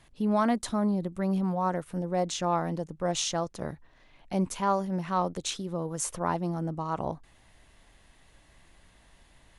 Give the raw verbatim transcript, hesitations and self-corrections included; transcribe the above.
He wanted Tonya to bring him water from the red jar into the brush shelter and tell him how the Chivo was thriving on the bottle.